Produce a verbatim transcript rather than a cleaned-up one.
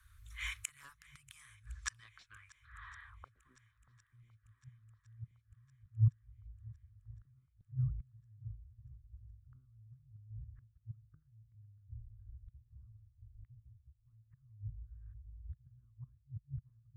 It happened again the next night.